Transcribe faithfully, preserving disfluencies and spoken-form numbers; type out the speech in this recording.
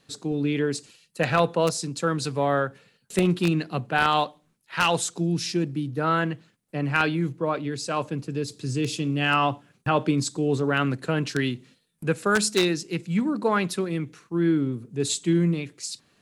school leaders to help us in terms of our thinking about how school should be done and how you've brought yourself into this position now, helping schools around the country. The first is, if you were going to improve the student experience